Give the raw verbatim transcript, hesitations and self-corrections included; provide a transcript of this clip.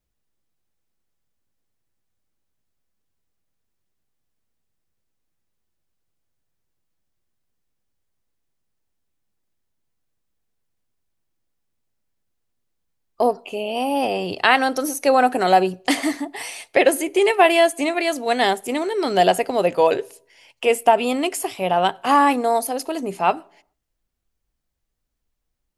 Ok. Ah, no, entonces qué bueno que no la vi. Pero sí tiene varias, tiene varias buenas. Tiene una en donde la hace como de golf, que está bien exagerada. Ay, no, ¿sabes cuál es mi fab?